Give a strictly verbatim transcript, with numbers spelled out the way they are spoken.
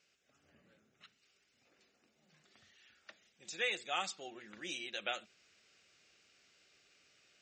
In today's gospel, we read about